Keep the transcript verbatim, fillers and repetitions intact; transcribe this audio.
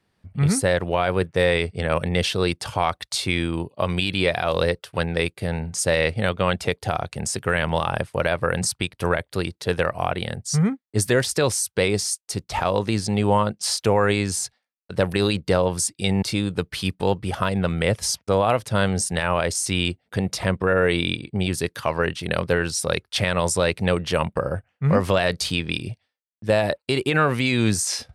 You mm-hmm. said, why would they, you know, initially talk to a media outlet when they can say, you know, go on TikTok, Instagram Live, whatever, and speak directly to their audience? Mm-hmm. Is there still space to tell these nuanced stories that really delves into the people behind the myths? A lot of times now I see contemporary music coverage, you know, there's like channels like No Jumper mm-hmm. or Vlad T V that it interviews